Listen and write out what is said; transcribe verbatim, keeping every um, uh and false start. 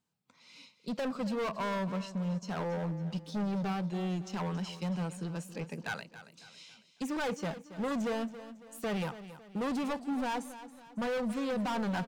I tam chodziło o właśnie ciało bikini body, ciało na święta, na Sylwestra i tak dalej. I słuchajcie, ludzie, serio, ludzie wokół was mają wyjebane na